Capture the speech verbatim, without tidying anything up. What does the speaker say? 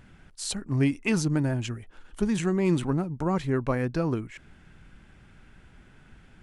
It certainly is a menagerie, for these remains were not brought here by a deluge.